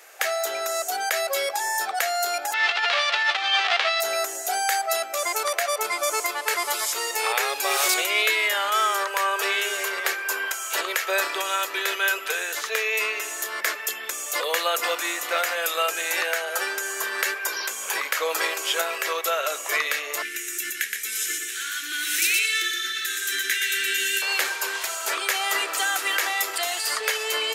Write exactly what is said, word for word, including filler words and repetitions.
Imperdonabilimente sì, con la tua vita nella mia, ricominciando da qui.